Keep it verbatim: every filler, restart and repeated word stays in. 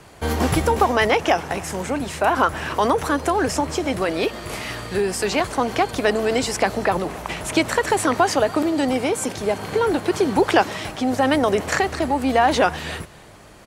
Nous quittons Portmanec avec son joli phare en empruntant le sentier des douaniers de ce G R trente-quatre qui va nous mener jusqu'à Concarneau. Ce qui est très très sympa sur la commune de Névé, c'est qu'il y a plein de petites boucles qui nous amènent dans des très très beaux villages.